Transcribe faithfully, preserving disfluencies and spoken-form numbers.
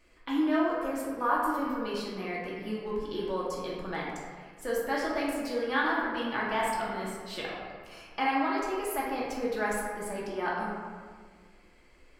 I know there's lots of information there that you will be able to implement. So special thanks to Juliana for being our guest on this show. And I want to take a second to address this idea of